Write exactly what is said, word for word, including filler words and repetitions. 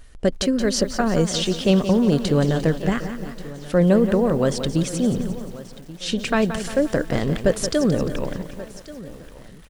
But to her surprise she came only to another back, for no door was to be seen. She tried the further end, but still no door.